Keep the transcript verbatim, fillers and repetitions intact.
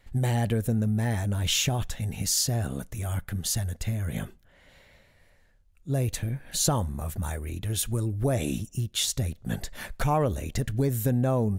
madder than the man I shot in his cell at the Arkham Sanitarium. Later, some of my readers will weigh each statement, correlate it with the known